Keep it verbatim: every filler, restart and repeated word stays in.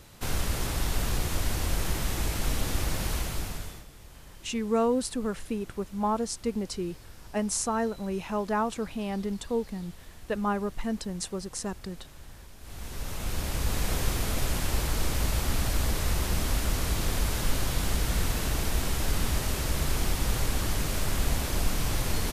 She rose to her feet with modest dignity and silently held out her hand in token that my repentance was accepted.